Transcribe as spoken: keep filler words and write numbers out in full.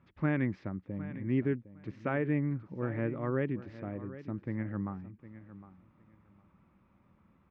planning something, planning and either something, deciding or had already decided something in her mind.